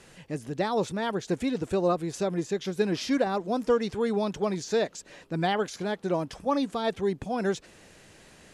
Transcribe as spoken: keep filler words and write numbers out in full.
as the Dallas Mavericks defeated the Philadelphia seventy-sixers in a shootout, one thirty-three to one twenty-six. The Mavericks connected on twenty-five three-pointers.